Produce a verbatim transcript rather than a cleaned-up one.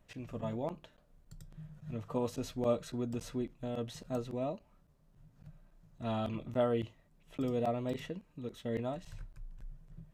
input I want. And of course this works with the sweep NURBS as well. Um, very fluid animation, looks very nice.